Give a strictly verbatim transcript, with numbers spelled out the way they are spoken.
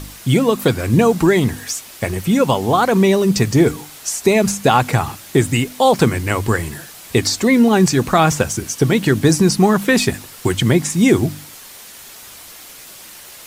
You look for the no-brainers, and if you have a lot of mailing to do, Stamps dot com is the ultimate no-brainer. It streamlines your processes to make your business more efficient, which makes you